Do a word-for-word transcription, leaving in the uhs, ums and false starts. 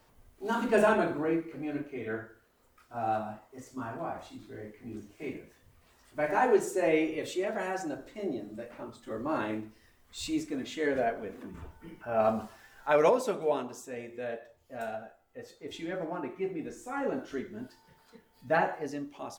Not because I'm a great communicator. Uh, it's my wife. She's very communicative. In fact, I would say if she ever has an opinion that comes to her mind, she's going to share that with me. Um, I would also go on to say that uh, if she ever wanted to give me the silent treatment, that is impossible.